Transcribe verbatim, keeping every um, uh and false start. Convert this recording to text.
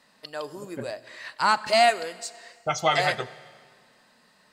know who we were. Our parents. That's why we uh, had the.